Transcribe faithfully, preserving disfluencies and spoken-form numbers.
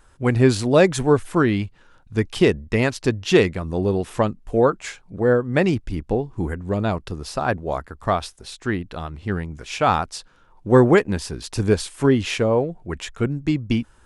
When his legs were free, the kid danced a jig on the little front porch, where many people who had run out to the sidewalk across the street on hearing the shots were witnesses to this free show which couldn't be beat.